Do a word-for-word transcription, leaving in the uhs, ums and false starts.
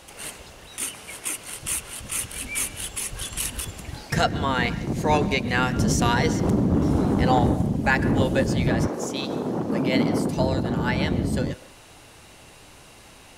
Cut my frog gig now to size, and I'll back up a little bit so you guys can see. Again, it's taller than I am, so if